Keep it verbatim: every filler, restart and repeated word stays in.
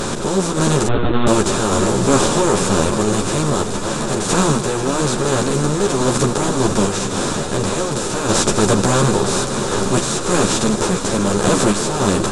All the men and women in our town were horrified when they came up and found their wise man in the middle of the bramble bush and held fast by the brambles, which scratched and pricked him on every side.